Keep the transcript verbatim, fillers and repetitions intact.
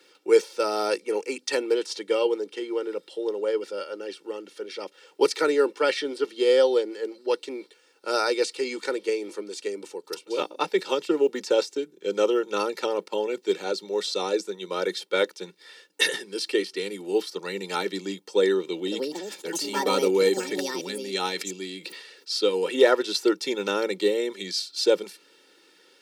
with, uh, you know, eight, ten minutes to go, and then K U ended up pulling away with a, a nice run to finish off. What's kind of your impressions of Yale, and, and what can, uh, I guess, K U kind of gain from this game before Christmas? Well, I think Hunter will be tested, another non-con opponent that has more size than you might expect, and in this case, Danny Wolf's the reigning Ivy League Player of the Week. Their team, by the way, picked to win the Ivy League. So he averages thirteen and nine a game. He's seven